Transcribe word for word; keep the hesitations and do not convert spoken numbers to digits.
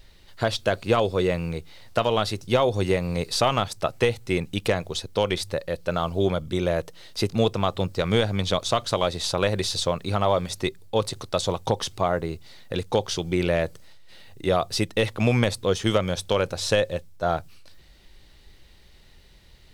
hashtag jauhojengi. Tavallaan sitten jauhojengi-sanasta tehtiin ikään kuin se todiste, että nämä on huumebileet. Sitten muutama tuntia myöhemmin se on, saksalaisissa lehdissä se on ihan avoimesti otsikkotasolla Cox Party, eli koksubileet. Ja sitten ehkä mun mielestä olisi hyvä myös todeta se, että